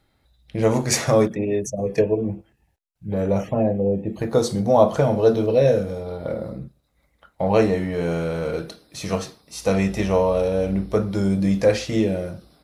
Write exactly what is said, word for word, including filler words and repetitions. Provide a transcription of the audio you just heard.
J'avoue que ça aurait été, ça aurait été relou. La, la fin, elle aurait été précoce. Mais bon, après, en vrai de vrai, euh, en vrai, il y a eu. Euh, si genre, si t'avais été genre euh, le pote de, de Itachi. euh,